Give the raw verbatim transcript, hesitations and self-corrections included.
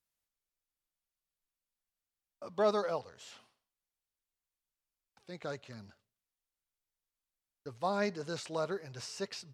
Uh, brother elders, I think I can divide this letter into six